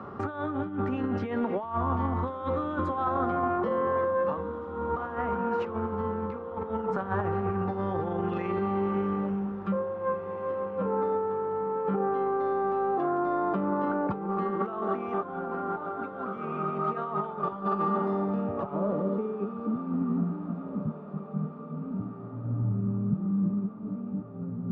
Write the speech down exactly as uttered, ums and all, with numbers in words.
曾听见黄河壮，澎湃汹涌在梦里。古老的东方有一条龙，它的